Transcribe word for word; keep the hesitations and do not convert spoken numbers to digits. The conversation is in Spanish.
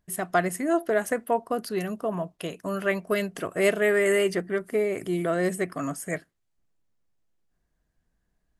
desaparecidos, pero hace poco tuvieron como que un reencuentro. R B D, yo creo que lo debes de conocer.